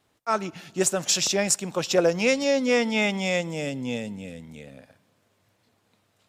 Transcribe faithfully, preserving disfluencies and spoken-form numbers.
Jestem w chrześcijańskim kościele. Nie, nie, nie, nie, nie, nie, nie, nie, nie.